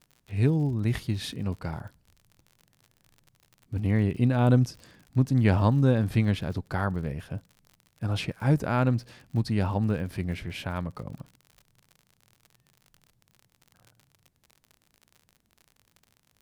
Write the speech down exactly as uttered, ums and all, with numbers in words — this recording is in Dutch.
heel lichtjes in elkaar. Wanneer je inademt, moeten je handen en vingers uit elkaar bewegen. En als je uitademt, moeten je handen en vingers weer samenkomen.